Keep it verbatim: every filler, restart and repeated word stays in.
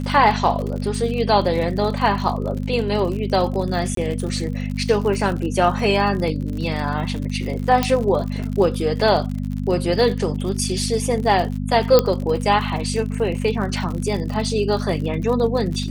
太好了，就是遇到的人都太好了，并没有遇到过那些就是社会上比较黑暗的一面啊什么之类的。但是我我觉得我觉得种族歧视现在在各个国家还是会非常常见的，它是一个很严重的问题。